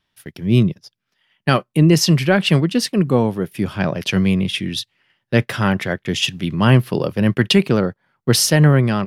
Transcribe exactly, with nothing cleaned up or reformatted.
for convenience. Now, in this introduction, we're just going to go over a few highlights or main issues that contractors should be mindful of. And in particular, we're centering on